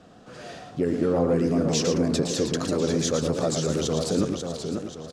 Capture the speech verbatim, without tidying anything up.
You're, you're already going to be struggling to, to, to come out with any sort of a positive result, isn't it?